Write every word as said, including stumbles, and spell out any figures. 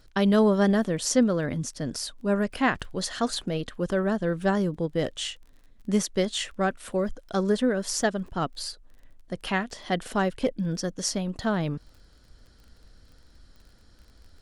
I know of another similar instance where a cat was housemate with a rather valuable bitch. This bitch brought forth a litter of seven pups. The cat had five kittens at the same time.